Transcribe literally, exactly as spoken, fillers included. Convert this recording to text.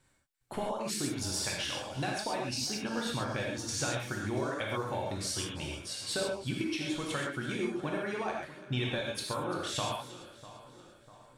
Quality sleep is essential, and that's why the Sleep Number Smart Bed is designed for your ever-evolving sleep needs. So you can choose what's right for you whenever you like. Need a bed that's firmer or soft?